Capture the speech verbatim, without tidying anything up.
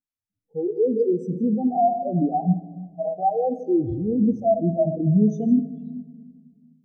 who is a citizen of India, requires a huge foreign contribution